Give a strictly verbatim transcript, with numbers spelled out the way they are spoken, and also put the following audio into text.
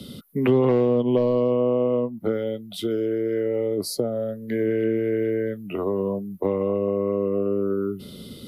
Drum Penche Sangin Drum Pai